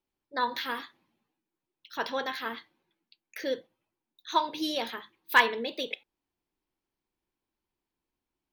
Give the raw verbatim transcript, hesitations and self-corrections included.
น้องคะขอโทษนะคะคือห้องพี่อะค่ะไฟมันไม่ติด